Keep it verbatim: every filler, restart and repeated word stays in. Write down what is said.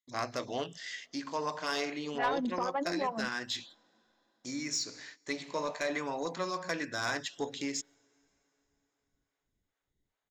Tá, tá bom? E colocar ele em uma Não, outra localidade. Isso, tem que colocar ele em uma outra localidade, porque